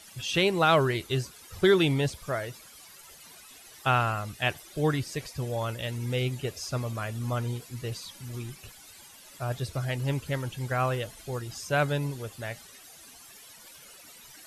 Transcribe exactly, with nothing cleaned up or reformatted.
Shane Lowry is clearly mispriced um, at forty-six to one and may get some of my money this week. Uh, just behind him, Cameron Tringale at forty-seven with Max